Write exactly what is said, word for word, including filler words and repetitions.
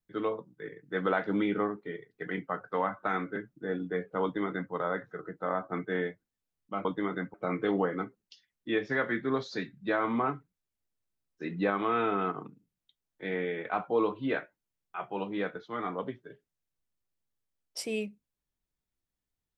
capítulo de, de Black Mirror que, que me impactó bastante del- de, esta última temporada, que creo que está bastante, bastante, última temporada, bastante buena. Y ese capítulo se llama, se llama eh, Apología. Apología, ¿te suena? ¿Lo viste? Sí,